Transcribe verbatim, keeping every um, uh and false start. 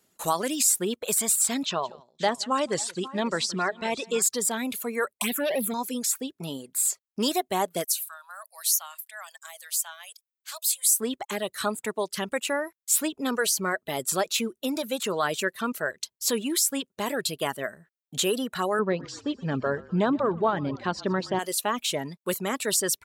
Quality sleep is essential. That's why the Sleep Number Smart Bed is designed for your ever-evolving sleep needs. Need a bed that's firmer or softer on either side? Helps you sleep at a comfortable temperature? Sleep Number Smart Beds let you individualize your comfort, so you sleep better together. J D Power ranks Sleep Number number one in customer satisfaction with mattresses